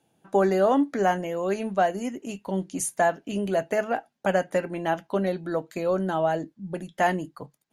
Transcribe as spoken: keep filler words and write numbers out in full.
Napoleón planeó invadir y conquistar Inglaterra para terminar con el bloqueo naval británico.